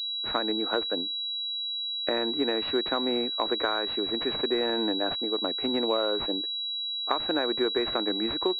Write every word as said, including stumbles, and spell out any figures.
find a new husband. And, you know, she would tell me all the guys she was interested in and ask me what my opinion was. And often I would do it based on their musical